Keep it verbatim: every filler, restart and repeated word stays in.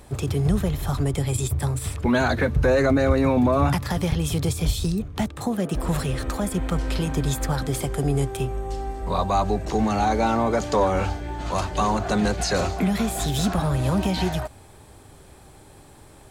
et de nouvelles formes de résistance. À travers les yeux de sa fille, Pat Pro va découvrir trois époques clés de l'histoire de sa communauté. Le récit vibrant et engagé du